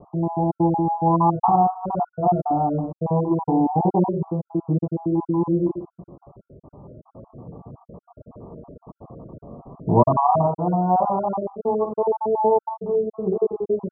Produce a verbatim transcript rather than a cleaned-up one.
وعلى قلوبهم